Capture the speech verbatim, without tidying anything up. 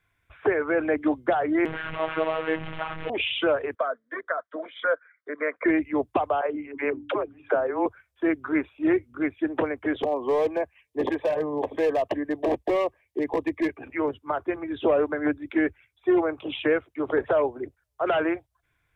serveur nèg yo gaillé touche et pas deux cartouches et bien que yo pas bail même bandit ça yo c'est grecier grecier nous connaît que son zone nécessaire yo fait la pluie de bon temps et côté que yo matin midi soir yo même yo dit que c'est eux même qui chef yo fait ça ou en aller